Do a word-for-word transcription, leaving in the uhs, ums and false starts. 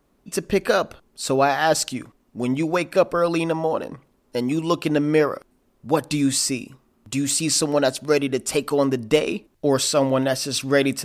to pick up. So I ask you, when you wake up early in the morning and you look in the mirror, what do you see? Do you see someone that's ready to take on the day, or someone that's just ready to